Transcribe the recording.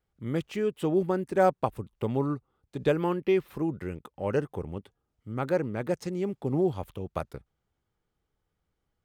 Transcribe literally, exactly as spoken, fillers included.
مےٚ چھ ژٔووُہ منٛترٛا پَفڈ توٚمُل تہٕ Dell Monte fruit drink order کوٚرمُت مگر مےٚ گژھَن یِم کنُوُہ ہفتو پتہٕ۔